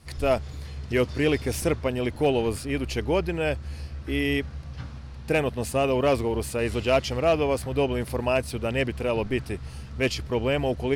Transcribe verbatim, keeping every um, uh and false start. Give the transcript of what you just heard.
je otprilike srpanj ili kolovoz iduće godine i trenutno sada u razgovoru sa izvođačem radova smo dobili informaciju da ne bi trebalo biti većih problema ukoliko